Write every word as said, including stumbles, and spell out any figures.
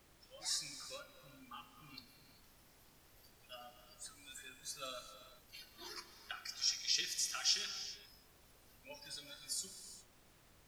Geschäftstasche. Ich mache das einmal so